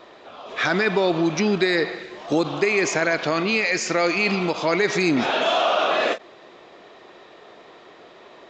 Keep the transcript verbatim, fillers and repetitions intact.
همه با وجود غده سرطانی اسرائیل مخالفیم.